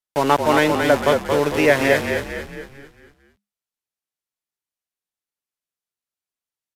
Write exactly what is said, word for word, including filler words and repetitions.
पौना पौना इंच लगभग तोड़ दिया है।